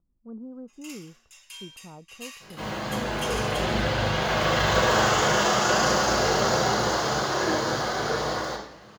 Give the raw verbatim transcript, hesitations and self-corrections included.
When he refused, she tried coaxing him.